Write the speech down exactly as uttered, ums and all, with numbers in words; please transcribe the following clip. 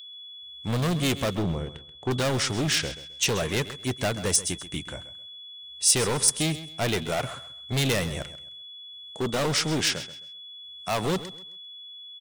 Многие подумают, куда уж выше, человек и так достиг пика. Серовский – олигарх, миллионер. Куда уж выше. А вот